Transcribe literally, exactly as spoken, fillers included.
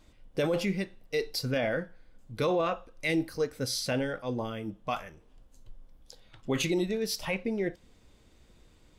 Then once you hit it to there, go up and click the center align button. What you're going to do is type in your